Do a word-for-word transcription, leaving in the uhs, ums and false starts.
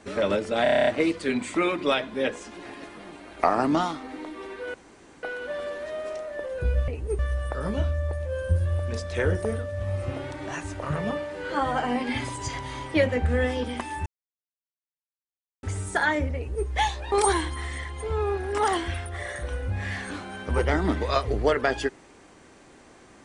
Fellas, I hate to intrude like this. Irma? Irma? Miss Tarradiddle? That's Irma? Oh, Ernest, you're the greatest. Exciting. But Irma, uh, what about your...